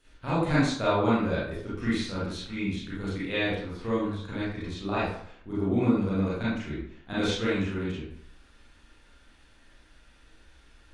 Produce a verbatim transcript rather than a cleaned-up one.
How canst thou wonder if the priests are displeased because the heir to the throne has connected his life with a woman of another country and a strange religion?